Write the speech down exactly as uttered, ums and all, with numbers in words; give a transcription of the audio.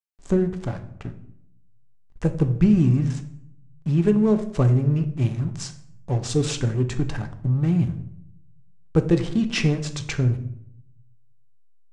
Third factor, that the bees, even while fighting the ants, also started to attack the man, but that he chanced to turn